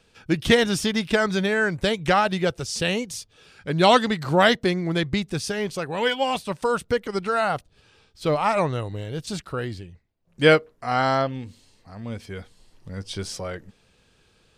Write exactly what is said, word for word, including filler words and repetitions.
Then Kansas City comes in here, and thank God you got the Saints. And y'all are going to be griping when they beat the Saints like, well, we lost the first pick of the draft. So I don't know, man. It's just crazy. Yep. Um, I'm with you. It's just like